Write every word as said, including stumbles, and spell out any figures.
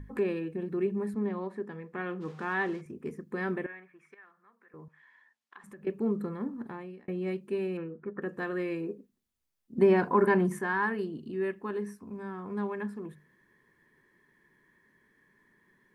que, que el turismo es un negocio también para los locales y que se puedan ver beneficiados, ¿no? Pero ¿hasta qué punto, no? Ahí, ahí hay que, que tratar de, de organizar y, y ver cuál es una, una buena solución.